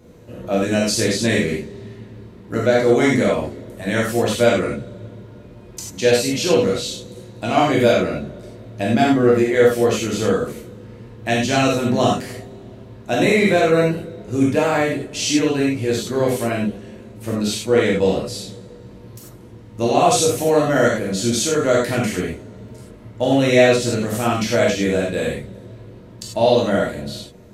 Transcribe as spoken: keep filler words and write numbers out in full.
of the United States Navy, Rebecca Wingo, an Air Force veteran, Jesse Childress, an Army veteran and member of the Air Force Reserve, and Jonathan Blunk, a Navy veteran who died shielding his girlfriend from the spray of bullets. The loss of four Americans who served our country only adds to the profound tragedy of that day. All Americans,